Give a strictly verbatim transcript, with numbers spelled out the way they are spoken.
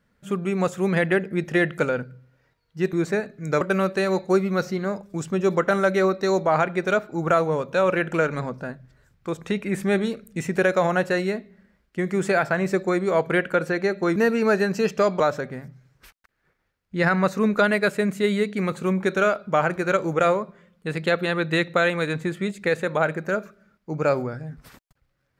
Should be mushroom headed with red colour. जिसे button होते हैं वो कोई भी मशीन हो उसमें जो बटन लगे होते हैं वो बाहर की तरफ उभरा हुआ होता है और रेड कलर में होता है। तो ठीक इसमें भी इसी तरह का होना चाहिए क्योंकि उसे आसानी से कोई भी ऑपरेट कर सके, कोई ने भी इमरजेंसी स्टॉप बता सके। यहाँ मशरूम कहने का सेंस यही है कि मशरूम की तरह बाहर की तरफ उभरा हो, जैसे कि आप यहाँ पे देख पा रहे हैं इमरजेंसी स्विच कैसे बाहर की तरफ उभरा हुआ है।